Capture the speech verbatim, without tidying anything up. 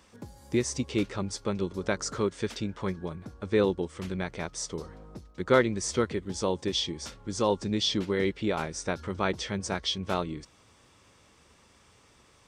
The S D K comes bundled with Xcode fifteen point one, available from the Mac App Store. Regarding the StoreKit resolved issues, resolved an issue where A P Is that provide transaction values